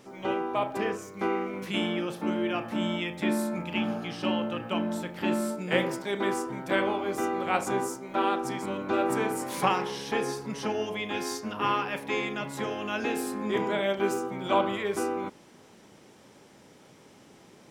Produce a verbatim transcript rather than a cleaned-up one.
und Baptisten, Piusbrüder, Pietisten, griechisch-orthodoxe Christen, Extremisten, Terroristen, Rassisten, Nazis und Narzissten, Faschisten, Chauvinisten, AfD-Nationalisten, Imperialisten, Lobbyisten,